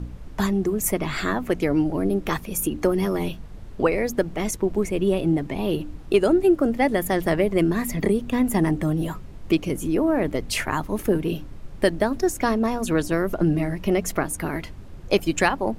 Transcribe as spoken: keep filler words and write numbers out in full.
Pan dulce to have with your morning cafecito en L A. Where's the best pupuseria in the Bay? ¿Y dónde encontrar la salsa verde más rica en San Antonio? Because you're the travel foodie. The Delta Sky Miles Reserve American Express card. If you travel,